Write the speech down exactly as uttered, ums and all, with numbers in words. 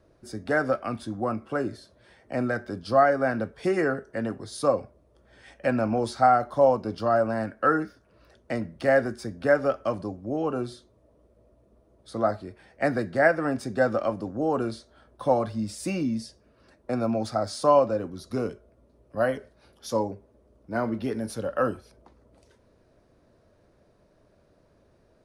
together unto one place, and let the dry land appear, and it was so. And the Most High called the dry land earth, and gathered together of the waters, Salakia, and the gathering together of the waters called he seas, and the Most High saw that it was good, right? So now we're getting into the earth.